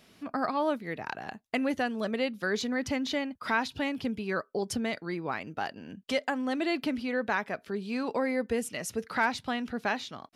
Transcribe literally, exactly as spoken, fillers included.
or all of your data. And with unlimited version retention, CrashPlan can be your ultimate rewind button. Get unlimited computer backup for you or your business with CrashPlan Professional.